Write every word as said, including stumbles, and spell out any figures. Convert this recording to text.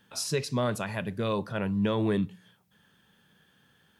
Six months I had to go kind of knowing